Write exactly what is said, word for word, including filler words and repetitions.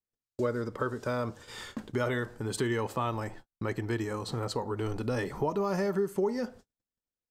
weather, the perfect time to be out here in the studio finally making videos, and that's what we're doing today. What do I have here for you?